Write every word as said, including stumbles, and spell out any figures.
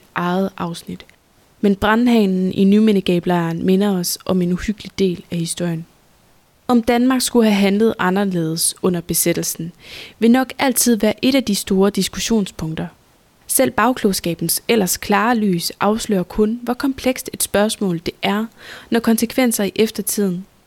eget afsnit. Men brandhanen i Nymindegab-lejren minder os om en uhyggelig del af historien. Om Danmark skulle have handlet anderledes under besættelsen, vil nok altid være et af de store diskussionspunkter. Selv bagklogskabens ellers klare lys afslører kun, hvor komplekst et spørgsmål det er, når konsekvenser i eftertiden